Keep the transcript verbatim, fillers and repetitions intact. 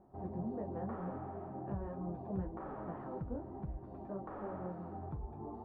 te doen met mensen um, om hen te helpen. Dat, um,